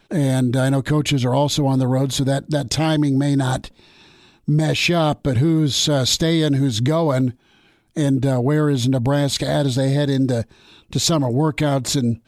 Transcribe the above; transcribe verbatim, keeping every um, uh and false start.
And I know coaches are also on the road, so that, that timing may not mesh up. But who's uh, staying, who's going, and uh, where is Nebraska at as they head into to summer workouts? And